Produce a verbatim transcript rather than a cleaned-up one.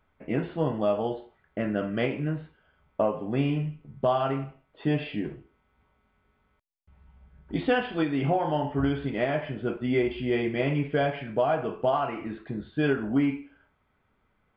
insulin levels and the maintenance of lean body tissue. Essentially, the hormone-producing actions of D H E A manufactured by the body is considered weak